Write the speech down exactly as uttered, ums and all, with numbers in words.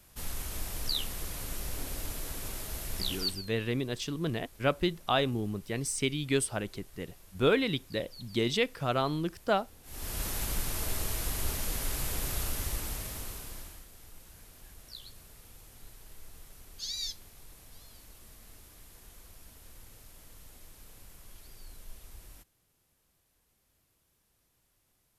diyoruz ve R E M'in açılımı ne? Rapid Eye Movement, yani seri göz hareketleri. Böylelikle gece karanlıkta